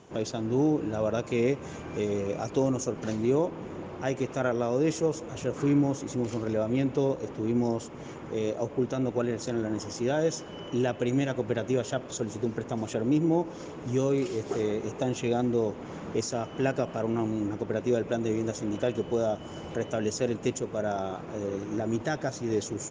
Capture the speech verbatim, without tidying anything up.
Paysandú, la verdad que eh, a todos nos sorprendió. Hay que estar al lado de ellos. Ayer fuimos, hicimos un relevamiento, estuvimos eh, auscultando cuáles eran las necesidades. La primera cooperativa ya solicitó un préstamo ayer mismo y hoy este, están llegando esas placas para una, una cooperativa del plan de vivienda sindical que pueda restablecer el techo para eh, la mitad casi de sus